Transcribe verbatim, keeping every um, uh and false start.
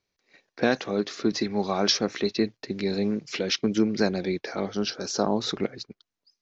Berthold fühlt sich moralisch verpflichtet, den geringen Fleischkonsum seiner vegetarischen Schwester auszugleichen.